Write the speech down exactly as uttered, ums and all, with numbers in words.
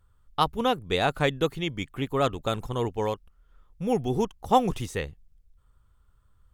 আপোনাক বেয়া খাদ্যখিনি বিক্ৰী কৰা দোকানখনৰ ওপৰত মোৰ বহুত খং উঠিছে।